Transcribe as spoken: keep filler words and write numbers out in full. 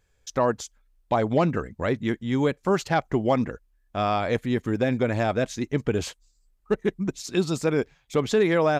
starts by wondering, right? You you at first have to wonder uh, if, if you're then going to have, that's the impetus. This is a, so I'm sitting here last